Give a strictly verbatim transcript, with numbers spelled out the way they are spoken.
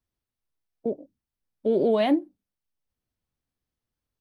오 오오엔?